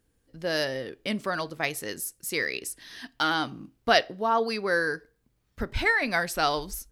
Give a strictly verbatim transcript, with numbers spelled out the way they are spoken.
the Infernal Devices series. Um, but while we were preparing ourselves